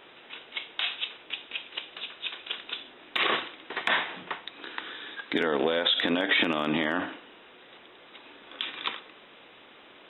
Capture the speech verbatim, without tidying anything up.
Get our last connection on here.